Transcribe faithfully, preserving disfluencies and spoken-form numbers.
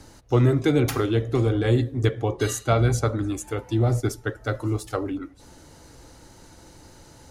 Ponente del Proyecto de Ley de Potestades Administrativas de Espectáculos Taurinos.